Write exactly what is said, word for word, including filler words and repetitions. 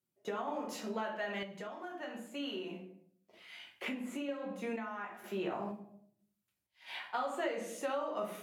Don't let them in. Don't let them see. Conceal, do not feel. Elsa is so afraid